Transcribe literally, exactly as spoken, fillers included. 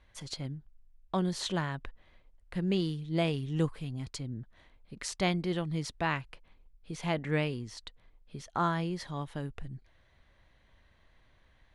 at him. On a slab, Camille lay looking at him, extended on his back, his head raised, his eyes half open.